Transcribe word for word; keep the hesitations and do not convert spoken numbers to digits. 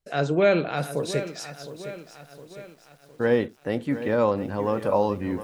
as well as for citizens. Great. Thank you, Gil, and hello to all of you